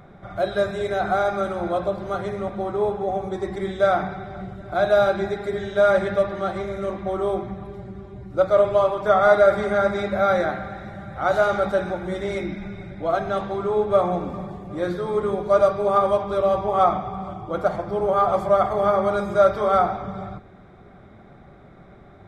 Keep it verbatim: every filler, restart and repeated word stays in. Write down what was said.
الذين آمنوا وتطمئن قلوبهم بذكر الله، ألا بذكر الله تطمئن القلوب. ذكر الله تعالى في هذه الآية علامة المؤمنين، وأن قلوبهم يزول قلقها واضطرابها وتحضرها أفراحها ولذاتها